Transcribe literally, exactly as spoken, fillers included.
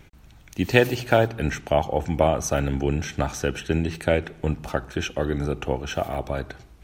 Die Tätigkeit entsprach offenbar seinem Wunsch nach Selbständigkeit und praktisch-organisatorischer Arbeit.